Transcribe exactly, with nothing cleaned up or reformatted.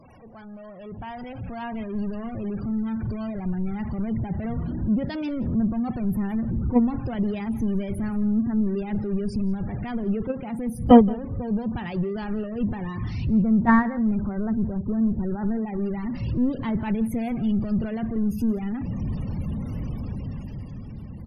Cuando el padre fue agredido, el hijo no actuó de la manera correcta, pero yo también me pongo a pensar cómo actuarías si ves a un familiar tuyo siendo atacado. Yo creo que haces todo, todo para ayudarlo y para intentar mejorar la situación y salvarle la vida, y al parecer encontró la policía